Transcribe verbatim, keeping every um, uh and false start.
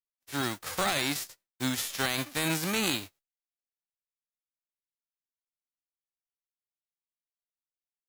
through Christ who strengthens me.